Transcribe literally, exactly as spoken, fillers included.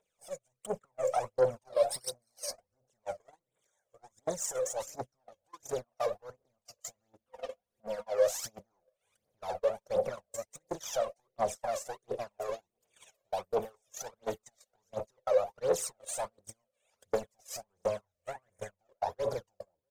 c'est du tout pour l'album de l'artiste Miss Bouki Mabou. Revient cette fois-ci pour le deuxième album intitulé Mama Studio. L'album comprend dix titres chantés en français et en anglais. L'album est officiellement été présenté à la presse le samedi vingt-six novembre deux mille vingt-deux à Ouagadougou.